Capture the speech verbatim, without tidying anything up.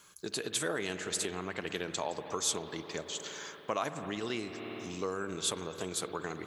It's, it's very interesting. I'm not going to get into all the personal details, but I've really learned some of the things that we're going to be